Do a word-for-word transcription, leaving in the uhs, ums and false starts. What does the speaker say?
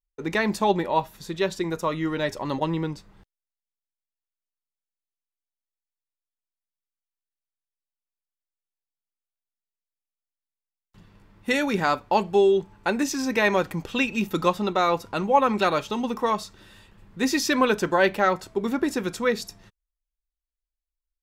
The game told me off, suggesting that I urinate on a monument. Here we have Oddball, and this is a game I'd completely forgotten about, and one I'm glad I stumbled across. This is similar to Breakout, but with a bit of a twist.